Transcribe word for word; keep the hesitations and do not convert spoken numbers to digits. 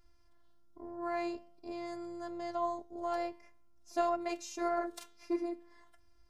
right in the middle, like so. Make sure